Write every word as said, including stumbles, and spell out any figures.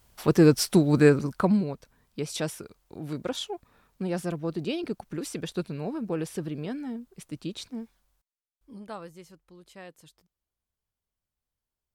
вот этот стул, вот этот комод я сейчас выброшу, но я заработаю денег и куплю себе что-то новое, более современное, эстетичное. Ну да, вот здесь вот получается, что